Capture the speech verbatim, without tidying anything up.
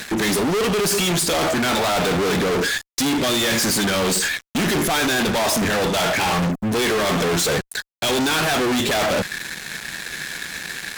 It brings a little bit of scheme stuff. You're not allowed to really go deep on the X's and O's. You can find that at boston herald dot com later on Thursday. I will not have a recap